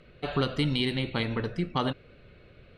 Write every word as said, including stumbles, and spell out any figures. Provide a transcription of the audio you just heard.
குளத்தின் நீரினை பயன்படுத்தி பதினெட்டு